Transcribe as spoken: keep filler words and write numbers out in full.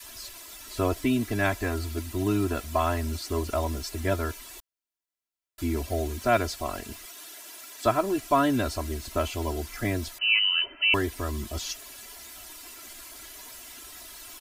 So a theme can act as the glue that binds those elements together, feel whole and satisfying. So how do we find that something special that will transport from a